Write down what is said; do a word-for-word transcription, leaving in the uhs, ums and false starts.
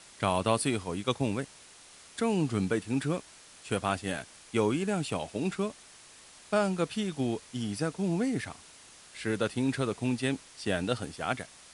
找到最后一个空位，正准备停车，却发现有一辆小红车，半个屁股倚在空位上，使得停车的空间显得很狭窄。